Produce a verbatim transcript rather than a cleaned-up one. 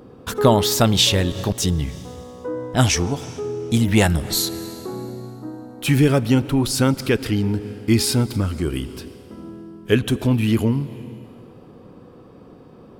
L'archange Saint-Michel continue. Un jour, il lui annonce: tu verras bientôt Sainte Catherine et Sainte Marguerite. Elles te conduiront